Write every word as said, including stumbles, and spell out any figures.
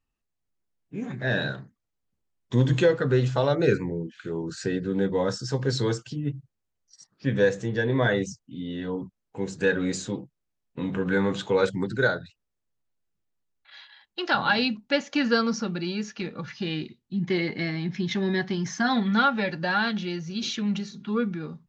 É, tudo que eu acabei de falar mesmo, o que eu sei do negócio são pessoas que se vestem de animais, e eu considero isso um problema psicológico muito grave. Então, aí pesquisando sobre isso, que eu fiquei, inte- é, enfim, chamou minha atenção, na verdade, existe um distúrbio